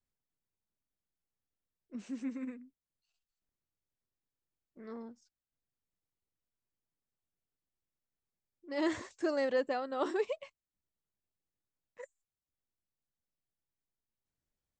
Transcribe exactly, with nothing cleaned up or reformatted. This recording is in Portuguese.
Nossa. Tu lembra até o nome?